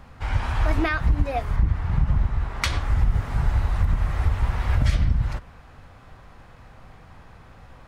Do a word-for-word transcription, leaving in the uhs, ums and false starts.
with Mountain Dew.